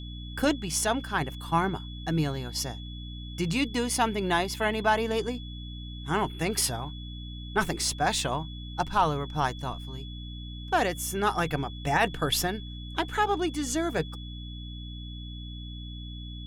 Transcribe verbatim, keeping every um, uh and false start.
Could be some kind of karma, Emilio said. Did you do something nice for anybody lately? I don't think so. Nothing special, Apollo replied thoughtfully. But it's not like I'm a bad person. I probably deserve a